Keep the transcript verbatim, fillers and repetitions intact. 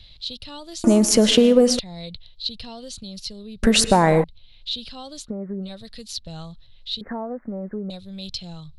She called us names till she was tired. She called us names till we perspired. She called us names we never could spell. She called us names we never may tell.